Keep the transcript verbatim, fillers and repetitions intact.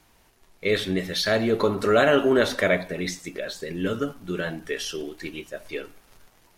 Es necesario controlar algunas características del lodo durante su utilización.